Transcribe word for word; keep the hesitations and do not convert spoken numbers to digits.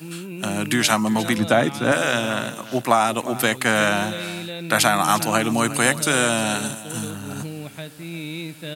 Uh, duurzame mobiliteit, hè, uh, opladen, opwekken. Daar zijn een aantal hele mooie projecten uh,